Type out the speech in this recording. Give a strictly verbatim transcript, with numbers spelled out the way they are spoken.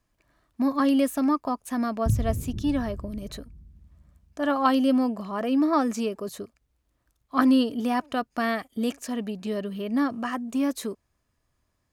म अहिलेसम्म कक्षामा बसेर सिकिरहेको हुनेछु, तर अहिले म घरैमा अल्झिएको छु अनि ल्यापटपमा लेक्चर भिडियोहरू हेर्न बाध्य छु।